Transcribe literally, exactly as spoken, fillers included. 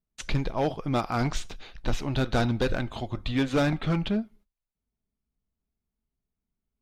Kind auch immer Angst, dass unter deinem Bett ein Krokodil sein könnte?